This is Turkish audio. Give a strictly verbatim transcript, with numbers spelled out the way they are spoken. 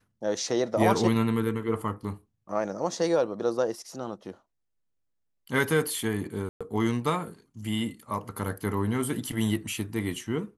Yani şehirde ama Diğer şey oyun animelerine göre farklı. aynen ama şey galiba biraz daha eskisini anlatıyor. Evet evet şey e, oyunda V adlı karakteri oynuyoruz ve iki bin yetmiş yedide geçiyor.